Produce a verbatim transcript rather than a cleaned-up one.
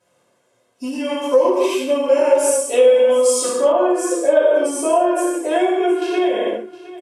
He approached the mess and was surprised at the size and the change.